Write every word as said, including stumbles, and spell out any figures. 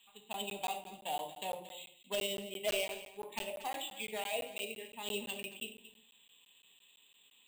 to tell you about themselves. So when they ask, what kind of car should you drive, maybe they're telling you how many people